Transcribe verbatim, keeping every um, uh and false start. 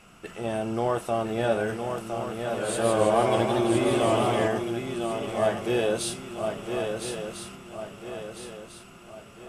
and north on the other. North on the other. So I'm going to glue these on here like this, like this, like this.